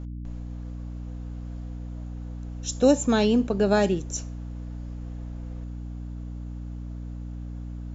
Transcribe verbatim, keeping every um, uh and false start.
что с моим поговорить